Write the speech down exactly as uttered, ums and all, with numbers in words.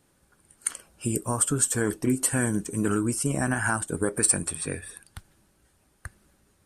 He also served three terms in the Louisiana House of Representatives.